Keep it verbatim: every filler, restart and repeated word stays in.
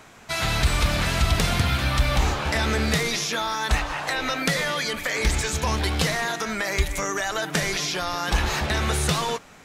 Emanation and a million faces formed together, made for elevation.